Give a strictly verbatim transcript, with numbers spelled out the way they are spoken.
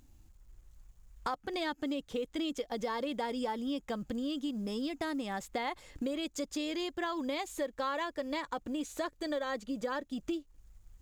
अपने अपने खेतरें च अजारेदारी आह्लियें कंपनियें गी नेईं हटाने आस्तै मेरे चचेरे भ्राऊ ने सरकारा कन्नै अपनी सख्त नराजगी जाह्‌र कीती।